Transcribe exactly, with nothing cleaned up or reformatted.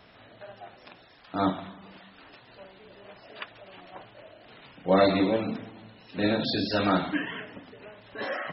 Ah. واجب لنفس الزمان.